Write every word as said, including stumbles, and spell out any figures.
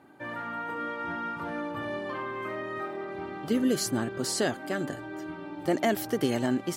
Du lyssnar på Sökandet, den elfte delen i